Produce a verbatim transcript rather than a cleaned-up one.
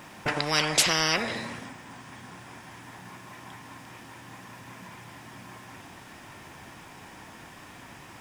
one time.